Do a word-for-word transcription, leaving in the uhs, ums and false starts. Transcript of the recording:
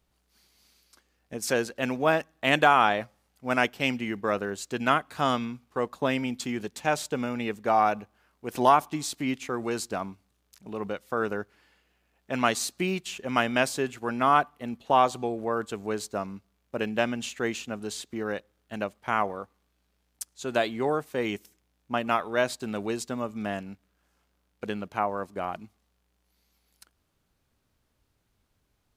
It says, and when and I, when I came to you, brothers, did not come proclaiming to you the testimony of God with lofty speech or wisdom, a little bit further, and my speech and my message were not in plausible words of wisdom, but in demonstration of the Spirit and of power, so that your faith might not rest in the wisdom of men, but in the power of God.